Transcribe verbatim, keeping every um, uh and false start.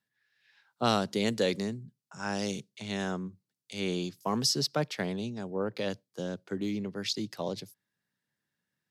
Uh, Dan Degnan. I am a pharmacist by training. I work at the Purdue University College of